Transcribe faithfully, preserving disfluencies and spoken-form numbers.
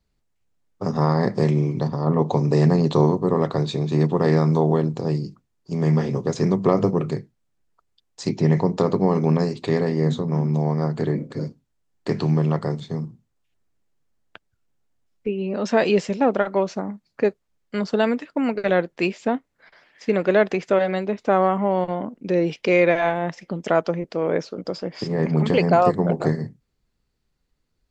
Ajá, el, ajá, lo condenan y todo, pero la canción sigue por ahí dando vueltas y, y me imagino que haciendo plata porque si tiene contrato con alguna disquera y eso, no, no van a querer que, que tumben la canción. Sí, o sea, y esa es la otra cosa, que no solamente es como que el artista, sino que el artista obviamente está bajo de disqueras y contratos y todo eso, Y entonces hay es mucha gente complicado, como ¿verdad? que,